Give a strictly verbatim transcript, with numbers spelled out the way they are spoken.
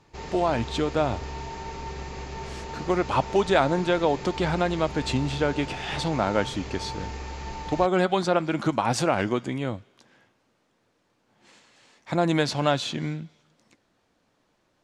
맛보알지어다. 그거를 맛보지 않은 자가 어떻게 하나님 앞에 진실하게 계속 나아갈 수 있겠어요? 도박을 해본 사람들은 그 맛을 알거든요. 하나님의 선하심,